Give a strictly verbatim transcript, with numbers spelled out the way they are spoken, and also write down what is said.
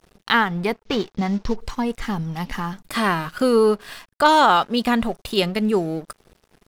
อ่านญัตตินั้นทุกถ้อยคำนะคะค่ะคือก็มีการถกเถียงกันอยู่